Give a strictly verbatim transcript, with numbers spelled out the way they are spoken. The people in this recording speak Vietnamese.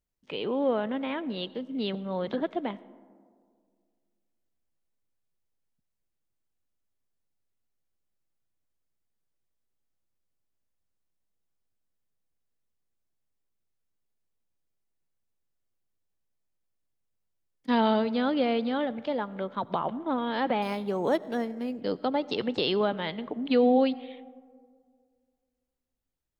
kiểu ờ, nó náo nhiệt, có nhiều người tôi thích đó bà. Ờ nhớ ghê, nhớ là mấy cái lần được học bổng thôi á bà, dù ít thôi mới được có mấy triệu mấy triệu à, mà nó cũng vui.